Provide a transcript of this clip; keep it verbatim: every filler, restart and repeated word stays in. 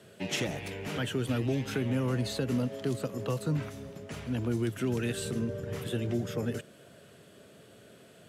Check. Make sure there's no water in there or any sediment built up the bottom, and then we withdraw this, and if there's any water on it,